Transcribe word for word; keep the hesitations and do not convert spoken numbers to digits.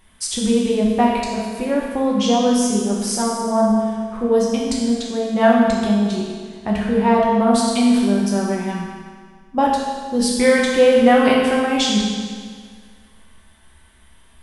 to be the effect of fearful jealousy of someone who was intimately known to Genji and who had most influence over him. But the spirit gave no information.